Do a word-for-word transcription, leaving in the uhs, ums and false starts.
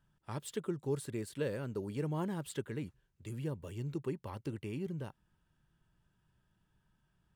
Obstacle course ரேஸ்ல அந்த உயரமான ஆப்ஸ்டக்கிளை திவ்யா பயந்து போய் பாத்துக்கிட்டே இருந்தா.